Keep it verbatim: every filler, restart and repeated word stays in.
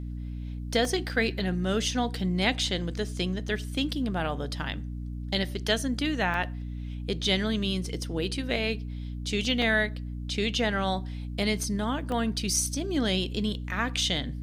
Does it create an emotional connection with the thing that they're thinking about all the time? And if it doesn't do that, it generally means it's way too vague, too generic, too general, and it's not going to stimulate any action